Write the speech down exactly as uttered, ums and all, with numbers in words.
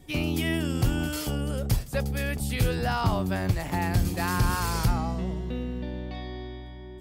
you to put your love in hand out.